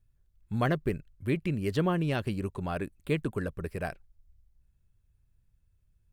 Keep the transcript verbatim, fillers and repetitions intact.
மணப்பெண் வீட்டின் எஜமானியாக இருக்குமாறு கேட்டுக் கொள்ளப்படுகிறார்.